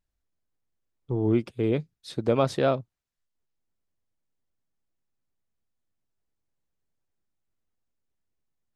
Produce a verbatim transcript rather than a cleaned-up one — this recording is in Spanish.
Uy, ¿qué? Eso es demasiado.